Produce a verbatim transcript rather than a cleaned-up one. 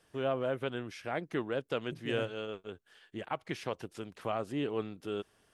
Früher haben wir einfach in einem Schrank gerappt, damit Ja. wir äh, ja, abgeschottet sind quasi und äh,